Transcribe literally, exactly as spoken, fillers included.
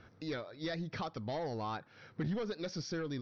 you know, yeah, he caught the ball a lot, but he wasn't necessarily